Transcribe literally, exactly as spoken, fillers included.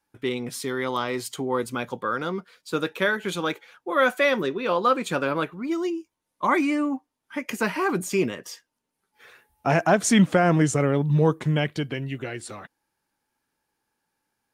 being serialized towards Michael Burnham. So the characters are like, we're a family. We all love each other. I'm like, really? Are you? Because I haven't seen it. I, I've seen families that are more connected than you guys are.